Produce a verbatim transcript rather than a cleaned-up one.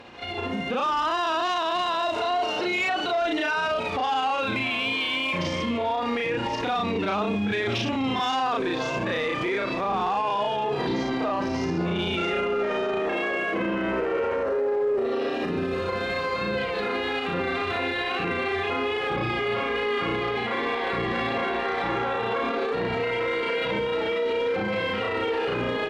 Dapat riedoņa palīgs nomirskam gan priekš manis tevi augstas ir.